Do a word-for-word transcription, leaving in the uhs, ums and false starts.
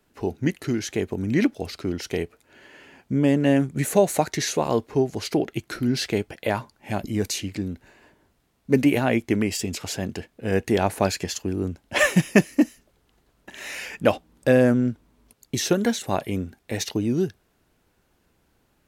på mit køleskab og min lillebrors køleskab. Men øh, vi får faktisk svaret på, hvor stort et køleskab er her i artiklen. Men det er ikke det mest interessante. Øh, det er faktisk asteroiden. Nå, øh, i søndags var en asteroide